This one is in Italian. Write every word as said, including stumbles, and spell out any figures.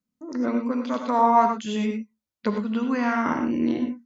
L'ho incontrato oggi, dopo due anni.